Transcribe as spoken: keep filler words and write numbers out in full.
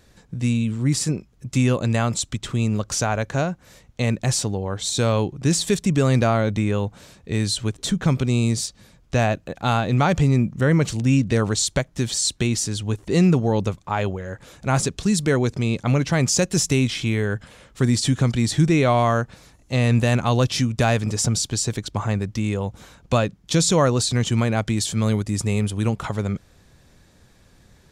the recent deal announced between Luxottica and Essilor. So this fifty billion dollars deal is with two companies that, uh, in my opinion, very much lead their respective spaces within the world of eyewear. And I said, please bear with me. I'm going to try and set the stage here for these two companies, who they are, and then I'll let you dive into some specifics behind the deal. But just so our listeners who might not be as familiar with these names, we don't cover them